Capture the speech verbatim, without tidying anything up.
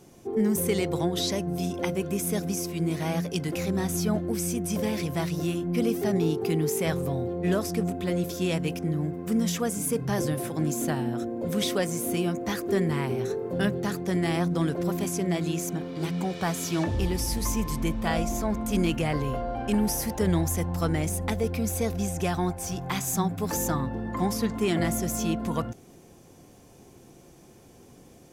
Nous célébrons chaque vie avec des services funéraires et de crémation aussi divers et variés que les familles que nous servons. Lorsque vous planifiez avec nous, vous ne choisissez pas un fournisseur, vous choisissez un partenaire. Un partenaire dont le professionnalisme, la compassion et le souci du détail sont inégalés. Et nous soutenons cette promesse avec un service garanti à cent pour cent. Consultez un associé pour obtenir